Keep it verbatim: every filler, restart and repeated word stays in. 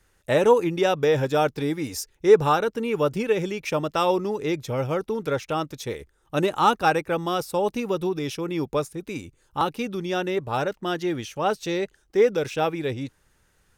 arrow India બે હજાર ત્રેવીસ એ ભારતની વધી રહેલી ક્ષમતાઓનું એક ઝળહળતું દૃષ્ટાંત છે અને આ કાર્યક્રમમાં સોથી વધુ દેશોની ઉપસ્થિતિ આખી દુનિયાને ભારતમાં જે વિશ્વાસ છે તે દર્શાવી રહી